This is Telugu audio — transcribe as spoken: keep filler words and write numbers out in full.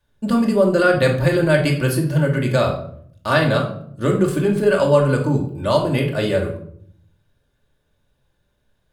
పంతొమ్మిది వందల డెబ్బైల నాటి ప్రసిద్ధ నటుడిగా ఆయన రెండు ఫిల్మ్ఫేర్ అవార్డులకు నామినేట్ అయ్యారు.